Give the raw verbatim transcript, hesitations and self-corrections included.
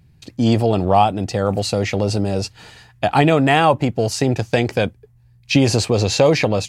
evil and rotten and terrible socialism is. I know now people seem to think that Jesus was a socialist